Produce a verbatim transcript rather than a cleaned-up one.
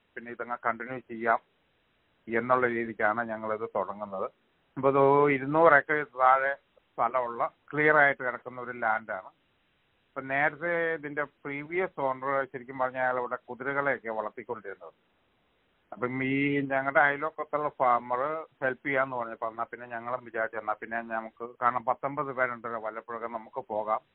പിന്നെ ഇതങ്ങ് കണ്ടിന്യൂ ചെയ്യാം എന്നുള്ള രീതിക്കാണ് ഞങ്ങളിത് തുടങ്ങുന്നത്. ഇപ്പോൾ ഇത് ഇരുന്നൂറ് ഏക്കർ താഴെ സ്ഥലമുള്ള ക്ലിയർ ആയിട്ട് കിടക്കുന്ന ഒരു ലാൻഡാണ്. അപ്പം നേരത്തെ ഇതിൻ്റെ പ്രീവിയസ് ഓണർ ശരിക്കും പറഞ്ഞാൽ അയാൾ ഇവിടെ കുതിരകളെയൊക്കെ വളർത്തിക്കൊണ്ടിരുന്നത്. അപ്പം ഈ ഞങ്ങളുടെ അയൽവക്കത്തുള്ള ഫാമർ ഹെൽപ്പ് ചെയ്യാമെന്ന് പറഞ്ഞപ്പോൾ എന്നാൽ പിന്നെ ഞങ്ങളും വിചാരിച്ചു എന്നാൽ പിന്നെ നമുക്ക് കാരണം പത്തൊമ്പത് പേരുണ്ട് വല്ലപ്പോഴൊക്കെ നമുക്ക് പോകാം,